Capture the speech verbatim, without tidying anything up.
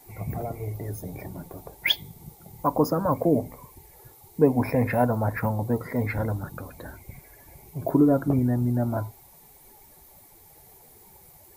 ngaphakameni ezinhle madoda. Makhosi amakhulu, bekuhle njalo majongo, bekuhle njalo madoda. Ngikhulula kunina mina mani.